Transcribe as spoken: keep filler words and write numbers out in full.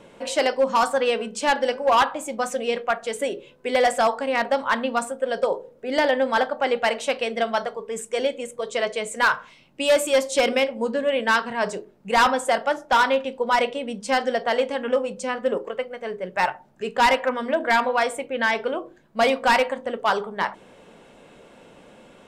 పరీక్షలకు హాజరయ్యే విద్యార్థులకు ఆర్టీసీ బస్సును ఏర్పాటు చేసి పిల్లల సౌకర్యార్థం అన్ని వసతులతో పిల్లలను మలకపల్లి పరీక్ష కేంద్రం వద్దకు తీసుకెళ్లి తీసుకొచ్చేలా చేసిన పిఎస్సిఎస్ చైర్మన్ ముదునూరి నాగరాజు, గ్రామ సర్పంచ్ తానేటి కుమారికి విద్యార్థుల తల్లిదండ్రులు విద్యార్థులు కృతజ్ఞతలు తెలిపారు. ఈ కార్యక్రమంలో గ్రామ వైసీపీ నాయకులు మరియు కార్యకర్తలు పాల్గొన్నారు.